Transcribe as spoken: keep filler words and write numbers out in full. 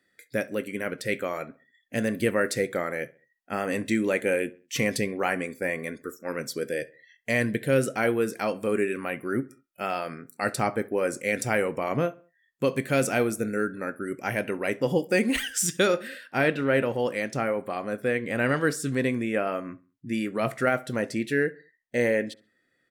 that like you can have a take on, and then give our take on it, um, and do like a chanting rhyming thing and performance with it. And because I was outvoted in my group, um, our topic was anti-Obama. But because I was the nerd in our group, I had to write the whole thing. So I had to write a whole anti-Obama thing. And I remember submitting the um the rough draft to my teacher, and